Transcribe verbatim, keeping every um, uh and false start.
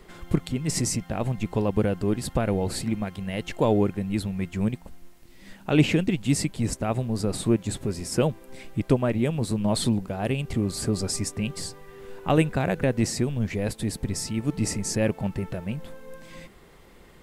Por que necessitavam de colaboradores para o auxílio magnético ao organismo mediúnico? Alexandre disse que estávamos à sua disposição e tomaríamos o nosso lugar entre os seus assistentes. Alencar agradeceu num gesto expressivo de sincero contentamento.